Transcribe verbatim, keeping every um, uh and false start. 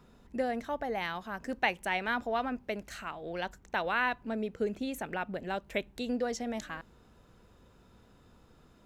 เดินเข้าไปแล้วค่ะคือแปลกใจมากเพราะว่ามันเป็นเขาแล้วแต่ว่ามันมีพื้นที่สำหรับเหมือนเราเทรคกิ้งด้วยใช่ไหมคะ